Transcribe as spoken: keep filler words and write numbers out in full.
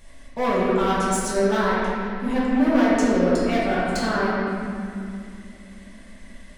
All you artists are alike. You have no idea whatever of time.